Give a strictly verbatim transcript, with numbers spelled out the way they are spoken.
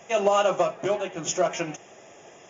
A lot of uh, building construction